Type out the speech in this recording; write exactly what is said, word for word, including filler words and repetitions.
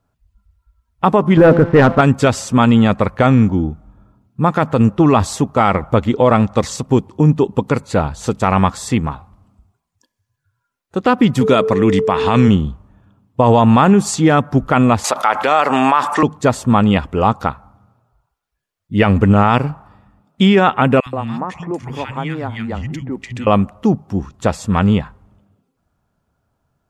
Apabila kesehatan jasmaninya terganggu, maka tentulah sukar bagi orang tersebut untuk bekerja secara maksimal. Tetapi juga perlu dipahami bahwa manusia bukanlah sekadar makhluk jasmaniah belaka. Yang benar, ia adalah makhluk rohaniah yang hidup di dalam tubuh jasmaniah.